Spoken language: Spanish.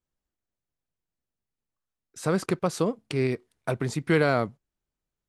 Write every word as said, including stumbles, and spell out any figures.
¿Sabes qué pasó? Que al principio era